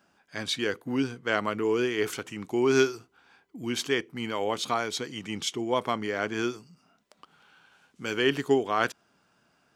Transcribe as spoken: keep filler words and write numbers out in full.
Han siger, Gud, vær mig nåde efter din godhed, udslet mine overtrædelser i din store barmhjertighed. Med vældig god ret